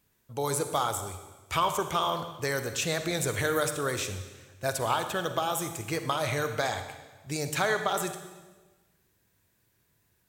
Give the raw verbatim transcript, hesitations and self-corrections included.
Boys at Bosley. Pound for pound, they are the champions of hair restoration. That's why I turn to Bosley to get my hair back. The entire Bosley...